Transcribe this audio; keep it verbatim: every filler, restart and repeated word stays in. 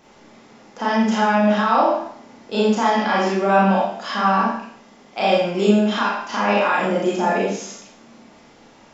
Tan Tarn How, Intan Azura Mokhtar and Lim Hak Tai are in the database